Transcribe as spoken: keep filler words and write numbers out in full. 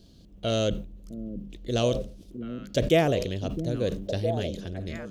เออเราจะแก้อะไรกันไหมครับถ้าเกิดจะให้ใหม่อีกครั้งนึงเนี่ย